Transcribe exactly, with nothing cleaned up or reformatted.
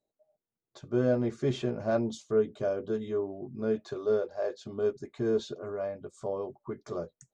To be an efficient hands-free coder, you'll need to learn how to move the cursor around a file quickly.